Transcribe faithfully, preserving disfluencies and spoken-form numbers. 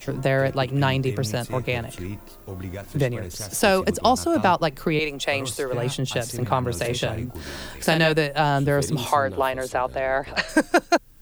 they're at like ninety percent organic vineyards. So it's also about like creating change through relationships and conversation. Because I know that um, there are some hardliners out there.